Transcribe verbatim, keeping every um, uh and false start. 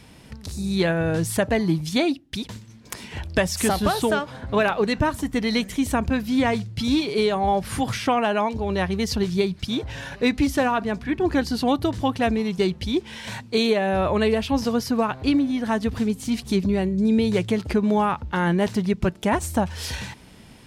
qui euh, s'appellent les V I P. Parce que Sympa, ce sont, ça. Voilà, au départ c'était des lectrices un peu V I P et en fourchant la langue, on est arrivé sur les V I P. Et puis ça leur a bien plu, donc elles se sont autoproclamées les V I P. Et euh, on a eu la chance de recevoir Émilie de Radio Primitive qui est venue animer il y a quelques mois un atelier podcast.